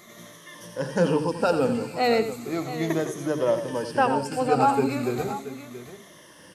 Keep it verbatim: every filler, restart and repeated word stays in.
Robotlarla mı? Evet. Yok, bugün ben sizle bıraktım. Tamam, o zaman bugün...